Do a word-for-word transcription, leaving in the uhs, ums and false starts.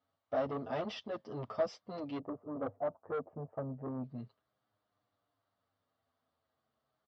Bei dem Einschnitt in Kosten geht es um das Abkürzen von Wegen.